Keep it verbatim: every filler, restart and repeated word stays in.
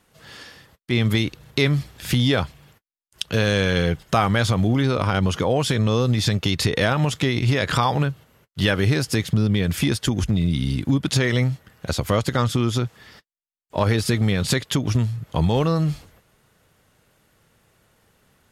B M W M fire. Øh, der er masser af muligheder. Har jeg måske overset noget? Nissan G T R måske. Her er kravene. Jeg vil helst ikke smide mere end firs tusind i udbetaling, altså førstegangsydelse, og helst ikke mere end seks tusind om måneden.